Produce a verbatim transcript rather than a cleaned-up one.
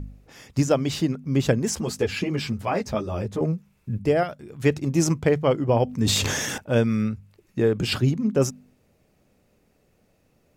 Dieser Mechanismus der chemischen Weiterleitung, der wird in diesem Paper überhaupt nicht ähm, äh, beschrieben. Das